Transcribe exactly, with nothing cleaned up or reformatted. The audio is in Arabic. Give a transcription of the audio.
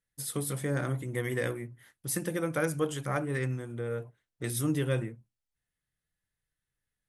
سويسرا فيها اماكن جميله قوي. بس انت كده انت عايز بادجت عاليه، لان ال- الزون دي غاليه.